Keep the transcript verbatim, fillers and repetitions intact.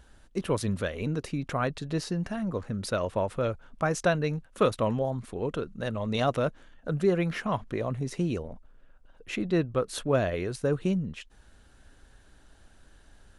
It was in vain that he tried to disentangle himself of her by standing first on one foot, then on the other, and veering sharply on his heel. She did but sway as though hinged.